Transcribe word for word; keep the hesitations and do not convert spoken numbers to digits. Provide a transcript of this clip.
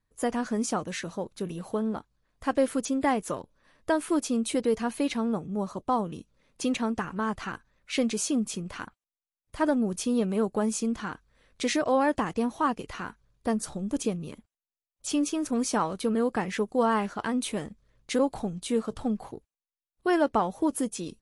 在他很小的时候就离婚了，他被父亲带走，但父亲却对他非常冷漠和暴力，经常打骂他，甚至性侵他。他的母亲也没有关心他，只是偶尔打电话给他，但从不见面。青青从小就没有感受过爱和安全，只有恐惧和痛苦。为了保护自己，